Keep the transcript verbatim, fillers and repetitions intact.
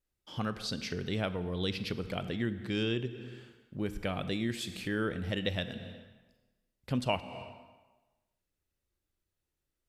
one hundred percent sure that you have a relationship with God, that you're good with God, that you're secure and headed to heaven, come talk.